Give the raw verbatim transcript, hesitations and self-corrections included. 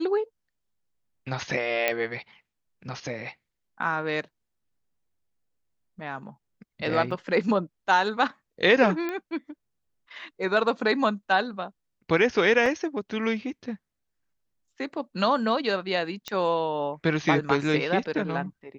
Halloween? No sé, bebé, no sé. A ver, veamos. De Eduardo ahí. Frei Montalva. Era, Eduardo Frei Montalva. por eso era ese, pues tú lo dijiste. Sí, pues, no, no, yo había dicho Pero si después lo Balmaceda, pero dijiste, en la ¿no? anterior.